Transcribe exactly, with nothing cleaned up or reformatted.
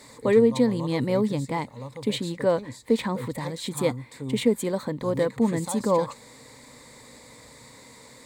我认为这里面没有掩盖，这是一个非常复杂的事件，这涉及了很多的部门机构。